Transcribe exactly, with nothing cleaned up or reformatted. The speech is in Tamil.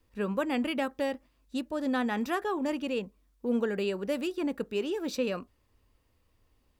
ரொம்ப நன்றி டாக்டர். இப்போது நான் நன்றாக உணர்கிறேன். உங்களுடைய உதவி எனக்கு பெரிய விஷயம்.